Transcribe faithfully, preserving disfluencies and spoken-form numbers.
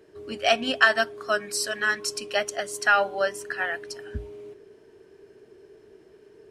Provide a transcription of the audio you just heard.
with any other consonant to get a Star Wars character.